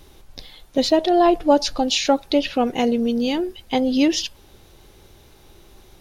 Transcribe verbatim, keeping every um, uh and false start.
The satellite was constructed from aluminium and used